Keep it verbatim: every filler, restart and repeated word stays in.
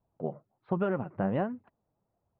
소변을 봤다면